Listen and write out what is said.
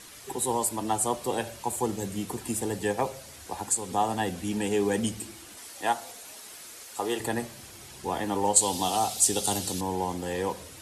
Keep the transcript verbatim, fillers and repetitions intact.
kusoo hoos marnaa sababtoo ah qof walba hadii korkiisa la jeexo waxa ka soo daadanay biimaha waa dhiig ya qabiilkani waa in loo soo maraa sida qaranka noo looneeyo